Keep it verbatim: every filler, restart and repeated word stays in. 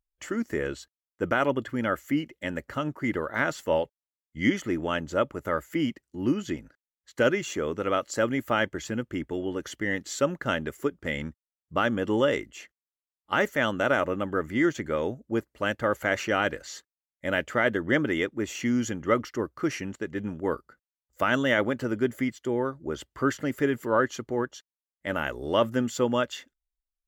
Truth is, the battle between our feet and the concrete or asphalt usually winds up with our feet losing. Studies show that about seventy-five percent of people will experience some kind of foot pain by middle age. I found that out a number of years ago with plantar fasciitis, and I tried to remedy it with shoes and drugstore cushions that didn't work. Finally, I went to the Good Feet store, was personally fitted for arch supports, and I loved them so much,